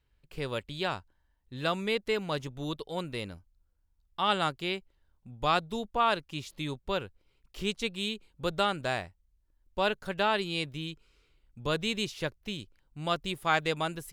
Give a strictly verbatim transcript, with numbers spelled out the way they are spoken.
खेवटिया लम्मे ते मजबूत होंदे न, हालां-के बाद्धू भार किश्ती उप्पर खिच्च गी बधांदा ऐ, पर खढारियें दी बधी दी शक्ति मती फायदेमंद सी।